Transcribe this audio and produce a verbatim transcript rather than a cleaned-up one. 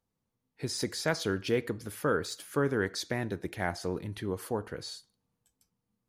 His successor Jacob the First further expanded the castle into a fortress.